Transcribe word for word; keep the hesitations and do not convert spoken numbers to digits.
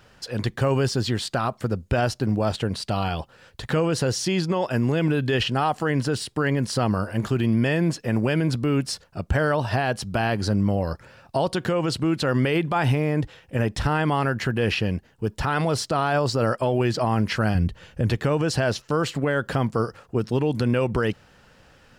and Tecovas is your stop for the best in Western style. Tecovas has seasonal and limited edition offerings this spring and summer, including men's and women's boots, apparel, hats, bags, and more. All Tecovas boots are made by hand in a time-honored tradition with timeless styles that are always on trend. And Tecovas has first wear comfort with little to no break.